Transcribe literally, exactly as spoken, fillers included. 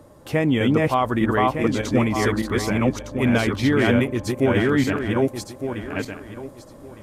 Kenya, the poverty rate is twenty-six percent. In Nigeria, it's forty percent.